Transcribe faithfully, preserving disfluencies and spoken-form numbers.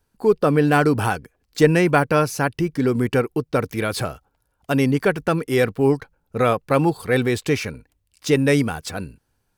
को तमिलनाडू भाग चेन्नईबाट साट्ठी किलोमिटर उत्तरतिर छ अनि निकटतम एयरपोर्ट र प्रमुख रेलवे स्टेसन चेन्नईमा छन्।